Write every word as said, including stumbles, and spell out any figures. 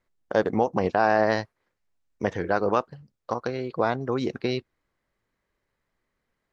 Ê, vậy mốt mày ra, mày thử ra Gò Vấp ấy. Có cái quán đối diện cái